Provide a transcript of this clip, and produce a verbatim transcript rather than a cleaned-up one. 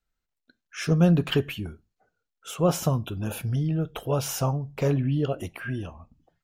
Chemin de Crépieux, soixante-neuf mille trois cents Caluire-et-Cuire